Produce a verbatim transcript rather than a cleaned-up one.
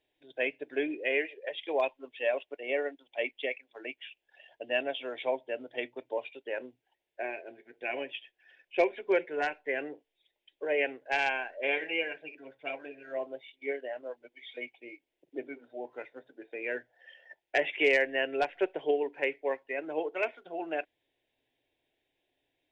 Despite the blue Esquawat themselves put air into the pipe checking for leaks, and then as a result, then the pipe got busted then uh, and it got damaged. Subsequent to that, then Ryan, uh, earlier, I think it was probably later on this year, then, or maybe slightly, maybe before Christmas, to be fair, Esquire and then lifted the whole pipe work. Then the whole, they lifted the whole net